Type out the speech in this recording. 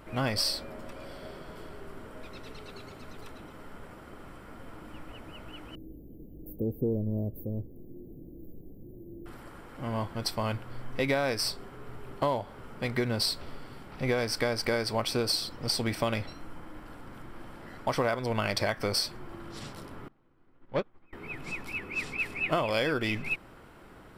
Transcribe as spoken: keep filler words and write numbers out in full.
Nice. Still short on rocks though. Oh well, that's fine. Hey guys! Oh, thank goodness. Hey guys, guys, guys, watch this. This will be funny. Watch what happens when I attack this. What? Oh, they already...